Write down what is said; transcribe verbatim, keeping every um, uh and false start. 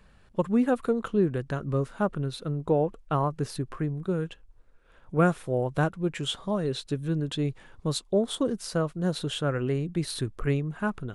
But we have concluded that both happiness and God are the supreme good. Wherefore that which is highest divinity must also itself necessarily be supreme happiness.